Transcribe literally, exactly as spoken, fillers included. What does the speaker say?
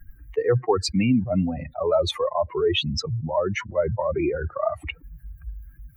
The airport's main runway allows for operations of large wide-body aircraft.